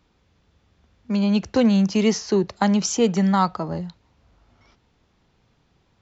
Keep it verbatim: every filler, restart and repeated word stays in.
меня никто не интересует они все одинаковые